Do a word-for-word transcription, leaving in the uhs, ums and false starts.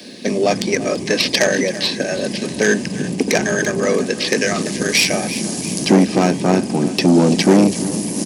lucky about this target. Uh, that's the third gunner in a row that's hit it on the first shot. three five five point two one three.